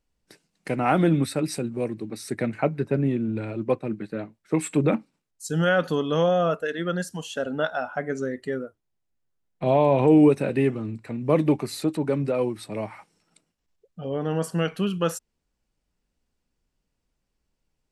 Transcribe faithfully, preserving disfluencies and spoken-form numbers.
كان عامل مسلسل برضه، بس كان حد تاني ال- البطل بتاعه، شفته ده؟ سمعته، اللي هو تقريبا اسمه الشرنقة حاجة زي كده. اه هو تقريبا كان برضه قصته جامدة قوي بصراحة. هو انا ما سمعتوش بس